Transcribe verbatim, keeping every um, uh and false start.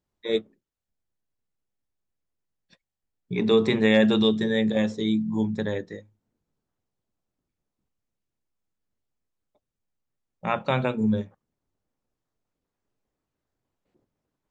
एक, ये दो तीन जगह है तो दो तीन जगह ऐसे ही घूमते रहते हैं। आप कहाँ कहाँ घूमे?